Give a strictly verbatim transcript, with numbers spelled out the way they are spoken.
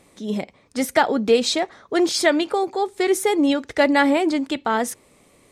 की है, जिसका उद्देश्य उन श्रमिकों को फिर से नियुक्त करना है जिनके पास